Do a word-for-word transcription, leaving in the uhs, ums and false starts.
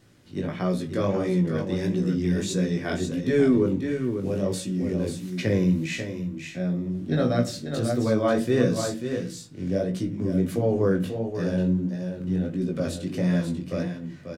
you know, how's it going? Or at the end of the year, say, how did you do? And what else are you going to change? And, you know, that's just the way life is. You got to keep moving forward and, you know, do the best you can. But